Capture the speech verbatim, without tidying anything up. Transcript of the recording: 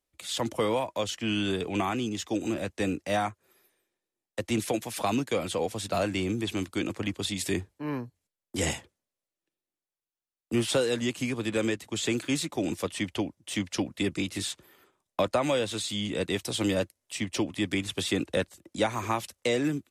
som prøver at skyde onanien i skoene, at den er, at det er en form for fremmedgørelse over for sit eget legeme, hvis man begynder på lige præcis det. Mm. Ja. Nu sad jeg lige og kiggede på det der med, at det kunne sænke risikoen for type to, type to diabetes. Og der må jeg så sige, at eftersom jeg er type to diabetes patient, at jeg har haft alle